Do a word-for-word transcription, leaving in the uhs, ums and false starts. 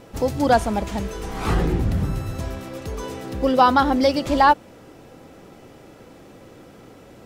को पूरा समर्थन। पुलवामा हमले के खिलाफ